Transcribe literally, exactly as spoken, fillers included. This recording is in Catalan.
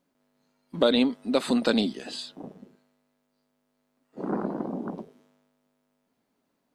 Venim de Fontanilles.